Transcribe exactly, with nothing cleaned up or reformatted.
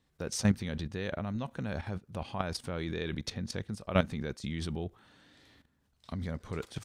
that same thing I did there, and I'm not going to have the highest value there to be ten seconds. I don't think that's usable. I'm going to put it to